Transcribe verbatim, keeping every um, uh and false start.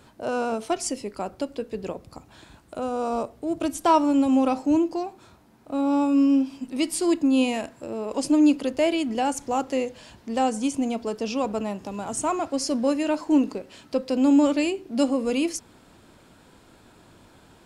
фальсифікат, тобто підробка. У представленому рахунку відсутні основні критерії для сплати, для здійснення платежу абонентами, а саме особові рахунки, тобто номери договорів.